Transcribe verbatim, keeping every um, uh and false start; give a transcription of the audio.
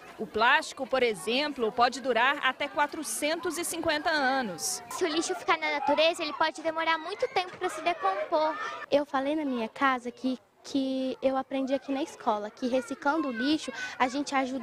O plástico, por exemplo, pode durar até quatrocentos e cinquenta anos. Se o lixo ficar na natureza, ele pode demorar muito tempo para se decompor. Eu falei na minha casa que, que eu aprendi aqui na escola, que reciclando o lixo, a gente ajuda